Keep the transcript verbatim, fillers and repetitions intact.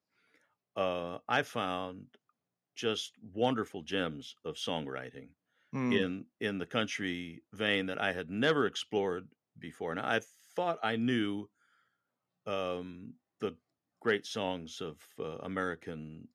uh, I found just wonderful gems of songwriting mm. in in the country vein that I had never explored before. Now, I thought I knew um, the great songs of uh, American